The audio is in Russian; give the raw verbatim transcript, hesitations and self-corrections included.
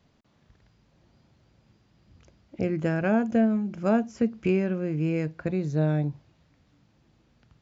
эльдорадо двадцать первый век рязань